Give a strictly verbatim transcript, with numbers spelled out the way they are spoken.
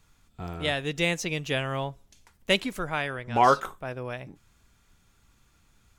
Uh, yeah, the dancing in general. Thank you for hiring us, Mark, by the way.